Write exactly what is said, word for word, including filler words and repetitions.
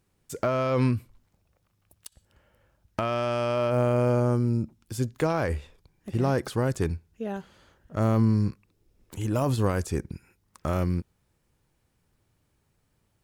Um, um, it's a guy. Okay. He likes writing. Yeah. Um, he loves writing. Um,